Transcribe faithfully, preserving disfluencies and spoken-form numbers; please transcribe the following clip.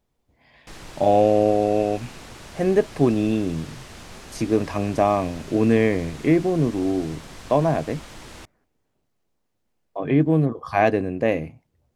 어, 핸드폰이 지금 당장 오늘 일본으로 떠나야 돼? 어, 일본으로 가야 되는데,